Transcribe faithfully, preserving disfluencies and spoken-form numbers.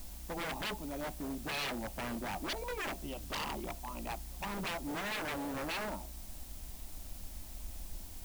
But we're hoping that after we die, we'll find out. What do you mean after you die, you'll find out? Find out now while you're alive.